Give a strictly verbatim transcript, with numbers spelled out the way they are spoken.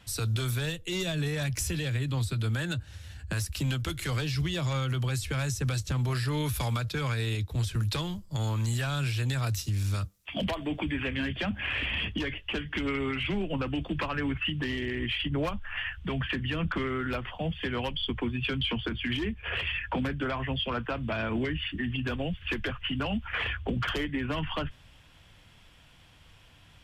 devait et allait accélérer dans ce domaine, ce qui ne peut que réjouir le Bressuirais Sébastien Beaujeau, formateur et consultant en I A générative. On parle beaucoup des Américains. Il y a quelques jours, on a beaucoup parlé aussi des Chinois. Donc c'est bien que la France et l'Europe se positionnent sur ce sujet. Qu'on mette de l'argent sur la table, bah oui, évidemment, c'est pertinent. Qu'on crée des infrastructures